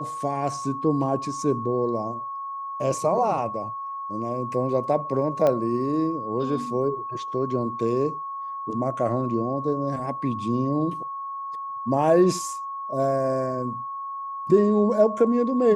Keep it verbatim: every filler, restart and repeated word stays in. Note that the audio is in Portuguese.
alface, tomate e cebola. É salada, né? Então já está pronta ali. Hoje Hum. foi o restou de ontem, o macarrão de ontem, né? Rapidinho. Mas é, tem o, é o caminho do meio.